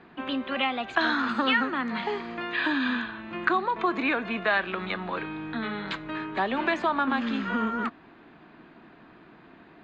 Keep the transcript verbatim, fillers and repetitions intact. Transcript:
Pintura a la exposición, oh. mamá. ¿Cómo podría olvidarlo, mi amor? Mm. Dale un beso a mamá aquí.